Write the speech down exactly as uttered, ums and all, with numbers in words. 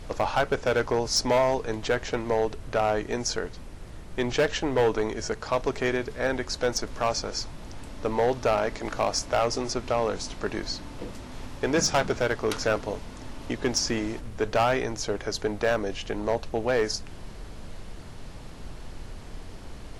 of a hypothetical small injection mold die insert. Injection molding is a complicated and expensive process. The mold die can cost thousands of dollars to produce. In this hypothetical example, you can see the die insert has been damaged in multiple ways.